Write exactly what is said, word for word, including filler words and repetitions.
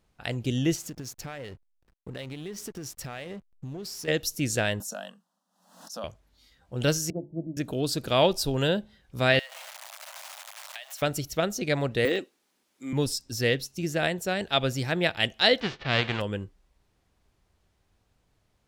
ein gelistetes Teil. Und ein gelistetes Teil muss selbst designt sein. So. Und das ist jetzt diese große Grauzone, weil ein zwanzig zwanziger Modell muss selbst designt sein, aber sie haben ja ein altes Teil genommen.